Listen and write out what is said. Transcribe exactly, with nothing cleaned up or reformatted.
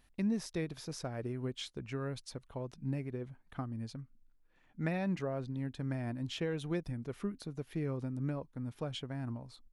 In this state of society, which the jurists have called negative communism, man draws near to man and shares with him the fruits of the field and the milk and the flesh of animals.